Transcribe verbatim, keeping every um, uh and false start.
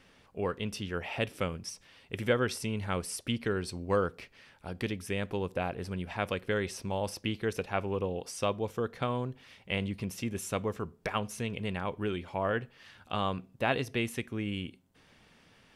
or into your headphones. If you've ever seen how speakers work, a good example of that is when you have like very small speakers that have a little subwoofer cone and you can see the subwoofer bouncing in and out really hard. Um, that is basically